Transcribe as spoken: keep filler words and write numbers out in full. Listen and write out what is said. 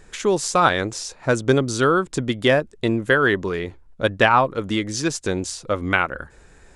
Actual science has been observed to beget invariably a doubt of the existence of matter.